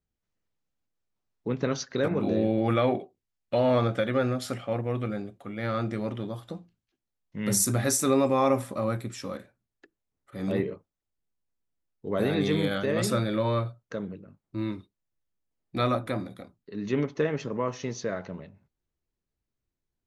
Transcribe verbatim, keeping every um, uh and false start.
وانت نفس الكلام طب ولا ايه؟ ولو اه انا تقريبا نفس الحوار برضو، لان الكلية عندي برضو ضغطة. بس امم. بحس ان انا بعرف اواكب شوية، فاهمني؟ ايوه. وبعدين يعني الجيم يعني بتاعي. مثلا اللي هو كمل اه. مم. لا لا، كمل كمل. الجيم بتاعي مش اربعة وعشرين ساعة كمان.